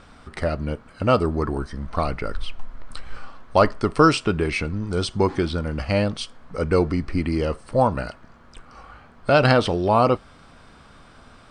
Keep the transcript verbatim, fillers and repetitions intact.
cabinet, and other woodworking projects. Like the first edition, this book is an enhanced Adobe P D F format. That has a lot of